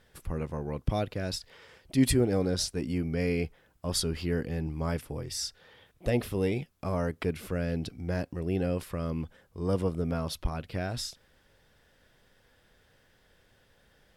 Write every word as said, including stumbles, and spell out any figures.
part of our World podcast, due to an illness that you may also hear in my voice. Thankfully, our good friend Matt Merlino from Love of the Mouse podcast